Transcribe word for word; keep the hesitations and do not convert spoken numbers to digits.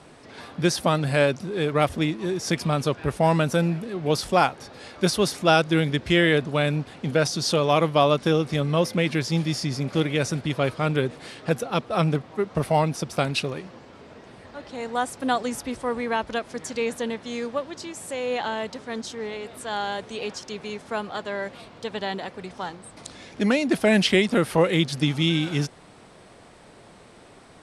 This fund had uh, roughly six months of performance and was flat. This was flat during the period when investors saw a lot of volatility on most major indices, including S and P five hundred, had up underperformed substantially. Okay, last but not least, before we wrap it up for today's interview, what would you say uh, differentiates uh, the H D V from other dividend equity funds? The main differentiator for H D V is